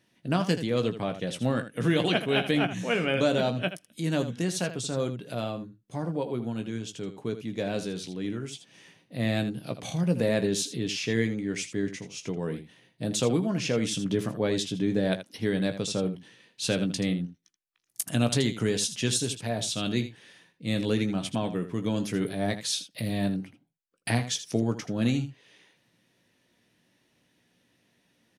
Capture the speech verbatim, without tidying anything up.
And not that the other podcasts weren't real equipping. Wait a minute. But, um, you know, this episode, um, part of what we want to do is to equip you guys as leaders. And a part of that is is sharing your spiritual story. And so we want to show you some different ways to do that here in episode seventeen. And I'll tell you, Chris, just this past Sunday in leading my small group, we're going through Acts, and Acts four twenty